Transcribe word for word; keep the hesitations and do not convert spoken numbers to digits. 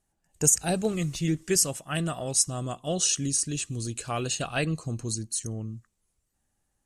Das Album enthielt bis auf eine Ausnahme ausschließlich musikalische Eigenkompositionen.